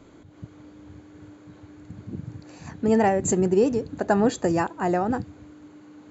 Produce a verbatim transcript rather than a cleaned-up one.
мне нравятся медведи потому что я алена